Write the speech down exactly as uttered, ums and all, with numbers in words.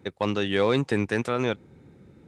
Eh, Cuando yo intenté entrar a la universidad,